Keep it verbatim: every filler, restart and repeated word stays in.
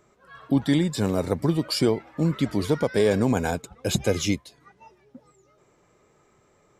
Utilitza en la reproducció un tipus de paper anomenat estargit.